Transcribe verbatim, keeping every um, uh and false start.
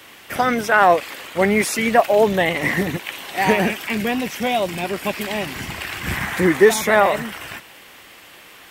comes out when you see the old man. Yeah, and, and when the trail never fucking ends. Dude, this Stop trail...